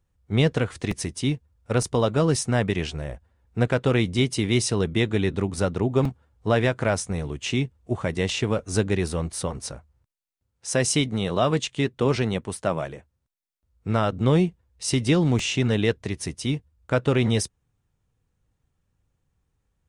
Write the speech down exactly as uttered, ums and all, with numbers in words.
Метрах в тридцати располагалась набережная, на которой дети весело бегали друг за другом, ловя красные лучи уходящего за горизонт солнца. Соседние лавочки тоже не пустовали. На одной сидел мужчина лет тридцати, который не